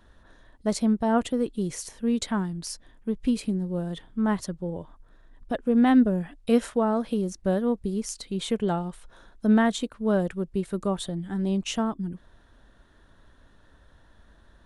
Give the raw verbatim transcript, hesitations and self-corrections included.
Let him bow to the east three times, repeating the word Matabor. But remember, if while he is bird or beast he should laugh, the magic word would be forgotten and the enchantment